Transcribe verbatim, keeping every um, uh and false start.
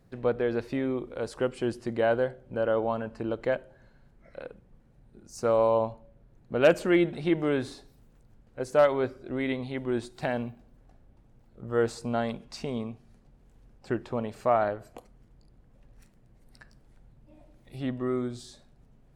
But there's a few uh, scriptures together that I wanted to look at. Uh, so, but let's read Hebrews. Let's start with reading Hebrews ten, verse nineteen through twenty-five. Hebrews